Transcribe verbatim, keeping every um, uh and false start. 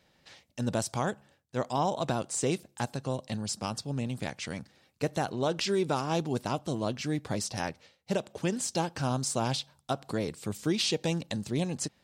And the best part? They're all about safe, ethical, and responsible manufacturing. Get that luxury vibe without the luxury price tag. Hit up quince.com slash upgrade for free shipping and three sixty